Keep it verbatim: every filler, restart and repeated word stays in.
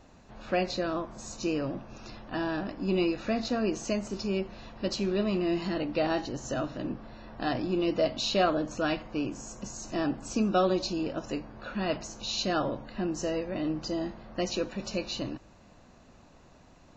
fragile steel. Uh, you know, you're fragile, you're sensitive, but you really know how to guard yourself. And uh, you know, that shell, it's like the um, symbology of the crab's shell comes over, and uh, that's your protection.